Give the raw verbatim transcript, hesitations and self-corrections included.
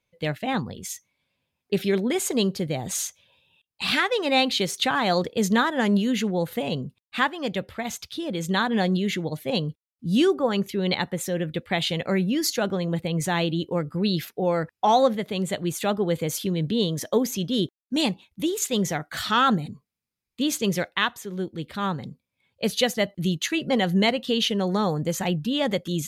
their families. If you're listening to this, having an anxious child is not an unusual thing. Having a depressed kid is not an unusual thing. You going through an episode of depression or you struggling with anxiety or grief or all of the things that we struggle with as human beings, O C D, man, these things are common. These things are absolutely common. It's just that the treatment of medication alone, this idea that these